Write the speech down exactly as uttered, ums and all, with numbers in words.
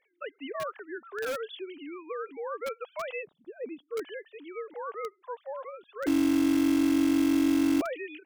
like the arc of your career, I'm assuming you learn more about the finance behind these projects and you learn more about performance, right? I didn't